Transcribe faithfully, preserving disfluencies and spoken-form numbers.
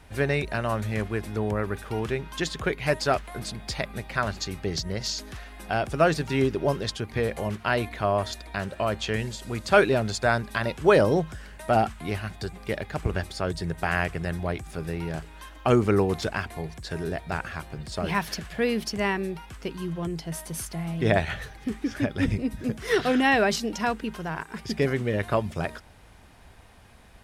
Vinny, and I'm here with Laura recording. Just a quick heads up and some technicality business. Uh, for those of you that want this to appear on Acast and iTunes, we totally understand, and it will, but you have to get a couple of episodes in the bag and then wait for the uh, overlords at Apple to let that happen. So you have to prove to them that you want us to stay. Yeah, exactly. Oh no, I shouldn't tell people that. It's giving me a complex.